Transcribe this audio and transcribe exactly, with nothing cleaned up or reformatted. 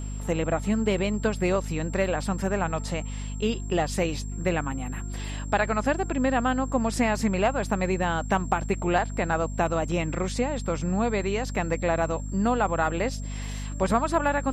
celebración de eventos de ocio entre las once de la noche y las seis de la mañana. Para conocer de primera mano cómo se ha asimilado esta medida tan particular que han adoptado allí en Rusia, estos nueve días que han declarado no laborables, pues vamos a hablar a